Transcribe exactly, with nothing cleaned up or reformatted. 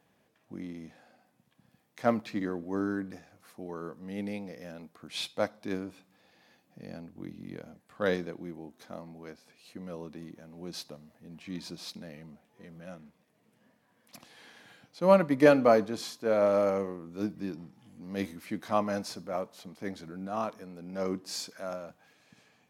We come to your word for meaning and perspective, and we uh, pray that we will come with humility and wisdom. In Jesus' name, amen. So I want to begin by just uh, the, the, making a few comments about some things that are not in the notes. Uh,